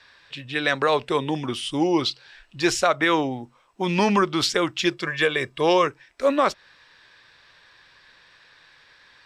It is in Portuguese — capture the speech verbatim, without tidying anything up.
de, de lembrar o teu número SUS, de saber o, o número do seu título de eleitor. Então, nós